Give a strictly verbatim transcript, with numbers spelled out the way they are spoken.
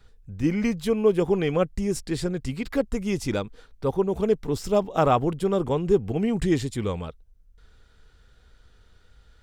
দিল্লির জন্য যখন এমআরটিএস স্টেশনে টিকিট কাটতে গিয়েছিলাম, তখন ওখানে প্রস্রাব আর আবর্জনার গন্ধে বমি উঠে এসেছিল আমার।